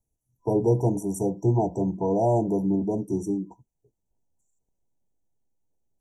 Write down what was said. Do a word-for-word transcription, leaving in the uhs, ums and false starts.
Vuelve con su séptima temporada en dos mil veinticinco.